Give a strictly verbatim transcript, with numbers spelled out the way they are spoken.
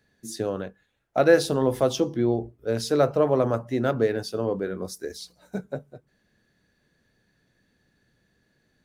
Adesso non lo faccio più, eh, se la trovo la mattina bene, se no va bene lo stesso.